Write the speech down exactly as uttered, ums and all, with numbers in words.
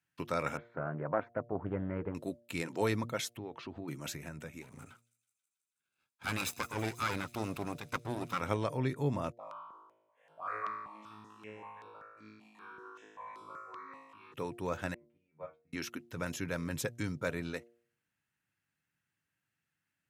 tarhassaan ja vastapuhjenneiden kukkien voimakas tuoksu huimasi häntä hieman. Hänestä oli aina tuntunut, että puutarhalla oli omat toutua hänen jyskyttävän sydämensä ympärille.